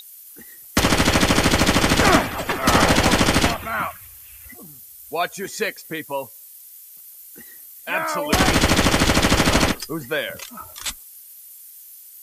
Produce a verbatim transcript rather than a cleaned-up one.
Watch your six, people. Absolutely. Who's there?